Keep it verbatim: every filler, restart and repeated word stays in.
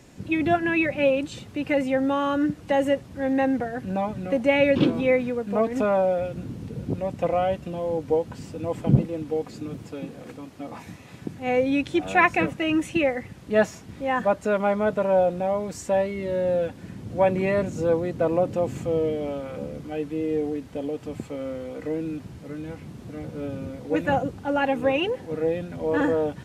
You don't know your age because your mom doesn't remember no, no, the day or the no, year you were born? Not, uh, not right, no box, no familiar box, not, uh, I don't know. Uh, you keep track uh, so of things here? Yes, yeah. But uh, my mother uh, now say uh, one year uh, with a lot of, uh, maybe with a lot of uh, rain, rainer, uh, with a, a lot of rain? Rain or... Uh. Uh,